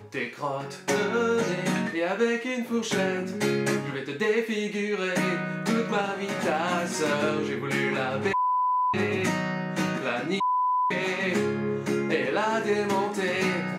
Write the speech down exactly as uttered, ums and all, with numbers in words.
Tes crottes de nez et avec une fourchette, je vais te défigurer toute ma vie. Ta sœur, j'ai voulu la baiser, la niquer et la démonter.